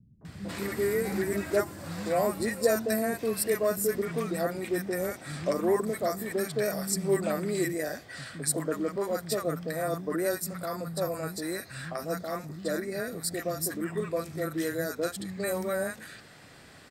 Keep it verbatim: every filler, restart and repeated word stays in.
के लेकिन जब गाँव जीत जाते हैं तो उसके बाद से बिल्कुल ध्यान नहीं देते हैं और रोड में काफ़ी बेस्ट है। हासिफ रोड नामी एरिया है, इसको डेवलपर अच्छा करते हैं और बढ़िया इसमें काम अच्छा होना चाहिए। आधा काम जारी है, उसके बाद से बिल्कुल बंद कर दिया गया। दस टिकने हो गए हैं।